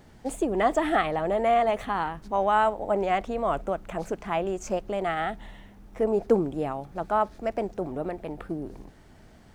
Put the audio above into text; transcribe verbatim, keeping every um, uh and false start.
สิวน่าจะหายแล้วแน่ๆเลยค่ะเพราะว่าวันนี้ที่หมอตรวจครั้งสุดท้ายรีเช็คเลยนะคือมีตุ่มเดียวแล้วก็ไม่เป็นตุ่มด้วยมันเป็นผื่น